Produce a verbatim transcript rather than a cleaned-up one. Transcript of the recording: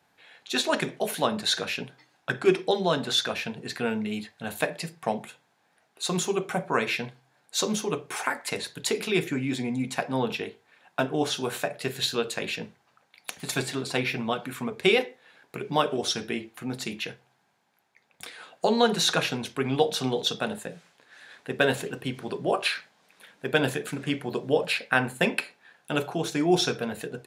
Just like an offline discussion, a good online discussion is going to need an effective prompt, some sort of preparation, some sort of practice, particularly if you're using a new technology, and also effective facilitation. This facilitation might be from a peer, but it might also be from the teacher. Online discussions bring lots and lots of benefit. They benefit the people that watch, they benefit from the people that watch and think, and of course they also benefit the